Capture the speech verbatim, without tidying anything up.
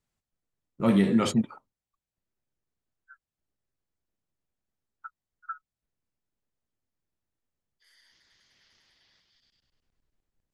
Oye, lo siento.